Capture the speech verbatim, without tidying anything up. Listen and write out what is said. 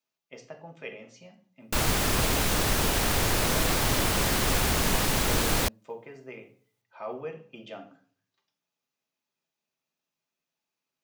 Esta conferencia enfoques de Hauer y Young.